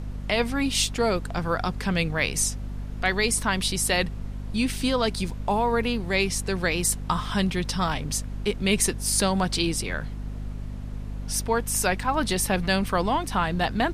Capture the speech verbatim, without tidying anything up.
every stroke of her upcoming race. By race time, she said, "You feel like you've already raced the race a hundred times. It makes it so much easier." Sports psychologists have known for a long time that mental